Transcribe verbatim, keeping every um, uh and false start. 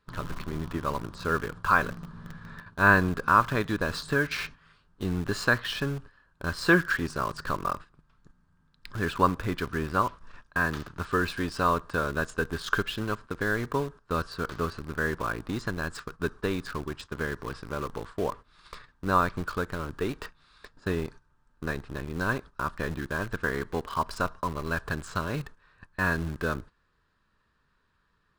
called the Community Development Survey of Thailand. And after I do that search, in this section, uh, search results come up. There's one page of result, and the first result, uh, that's the description of the variable. Those are, those are the variable I Ds, and that's for the dates for which the variable is available for. Now I can click on a date, say nineteen ninety-nine. After I do that, the variable pops up on the left hand side, and um,